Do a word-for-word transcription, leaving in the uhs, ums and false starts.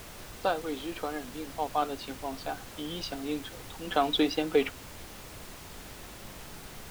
在未知传染病爆发的情况下，第一响应者通常最先被